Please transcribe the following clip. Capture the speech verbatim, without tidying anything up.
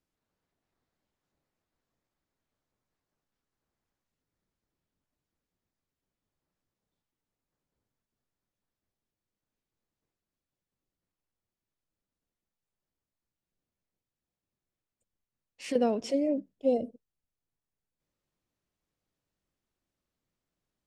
是的，其实对。